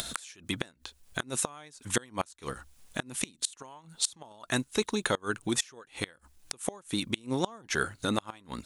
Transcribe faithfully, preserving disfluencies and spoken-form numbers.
should be bent, and the thighs very muscular, and the feet strong, small, and thickly covered with short hair, the forefeet being larger than the hind ones.